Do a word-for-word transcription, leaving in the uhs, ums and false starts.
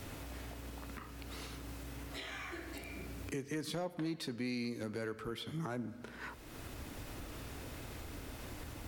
it, it's helped me to be a better person. I'm,